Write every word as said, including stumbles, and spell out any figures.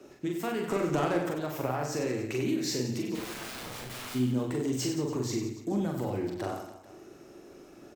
Mi fa ricordare quella frase che io sentivo che diceva così: una volta